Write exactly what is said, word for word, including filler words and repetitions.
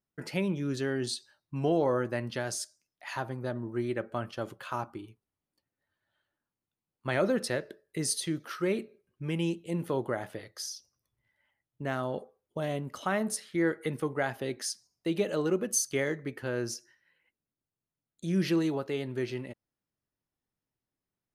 retain users more than just having them read a bunch of copy. My other tip is to create mini infographics. Now, when clients hear infographics, they get a little bit scared because usually what they envision